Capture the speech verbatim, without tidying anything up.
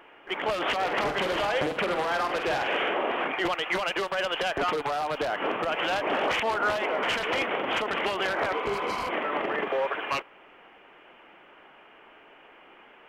Pretty close, five talking to site. We'll put him right on the deck. You want to you want to do him right on the deck, we'll huh? Put him right on the deck. Roger that. Forward right, fifty. Surface below the aircraft.